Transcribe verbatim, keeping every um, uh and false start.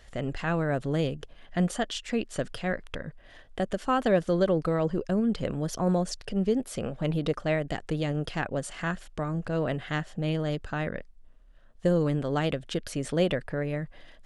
and power of leg, and such traits of character, that the father of the little girl who owned him was almost convincing when he declared that the young cat was half Bronco and half Malay pirate, though in the light of Gypsy's later career,